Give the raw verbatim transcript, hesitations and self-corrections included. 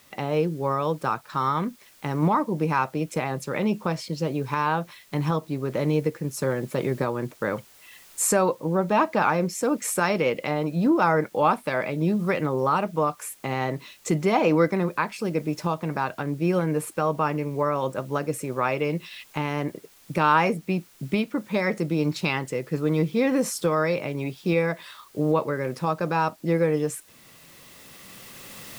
a world dot com, and Mark will be happy to answer any questions that you have and help you with any of the concerns that you're going through. So, Rebecca, I am so excited, and you are an author, and you've written a lot of books, and today we're going to actually going to be talking about unveiling the spellbinding world of legacy writing. And guys, be be prepared to be enchanted, because when you hear this story and you hear what we're going to talk about, you're going to just